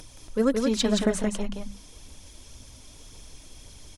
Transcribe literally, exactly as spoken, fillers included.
We looked at each other for a second.